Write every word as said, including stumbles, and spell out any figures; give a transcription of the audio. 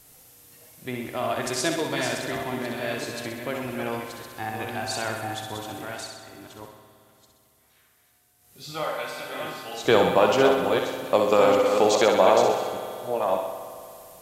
Being, uh, it's a simple band, as three-point band has. It's being pushed in the middle, and it has styrofoam supports on the rest. This is our estimated full-scale budget of the full-scale model. Hold on.